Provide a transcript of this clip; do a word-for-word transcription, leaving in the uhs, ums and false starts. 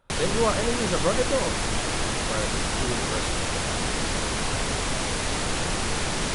Then you are enemies of rugged dog.